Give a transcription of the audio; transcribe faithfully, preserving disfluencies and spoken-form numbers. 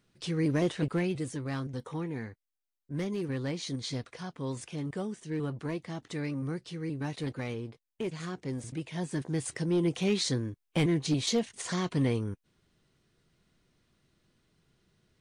Mercury retrograde is around the corner. Many relationship couples can go through a breakup during Mercury retrograde. It happens because of miscommunication, energy shifts happening.